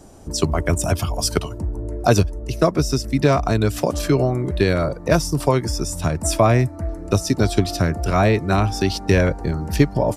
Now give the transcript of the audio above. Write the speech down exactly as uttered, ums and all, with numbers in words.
So mal ganz einfach ausgedrückt. Also, ich glaube, es ist wieder eine Fortführung der ersten Folge. Es ist Teil zwei. Das zieht natürlich Teil drei nach sich, der im Februar auf